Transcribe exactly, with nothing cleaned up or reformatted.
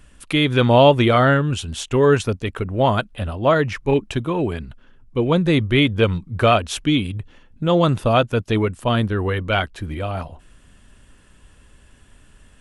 gave them all the arms and stores that they could want and a large boat to go in. But when they bade them Godspeed, no one thought that they would find their way back to the isle.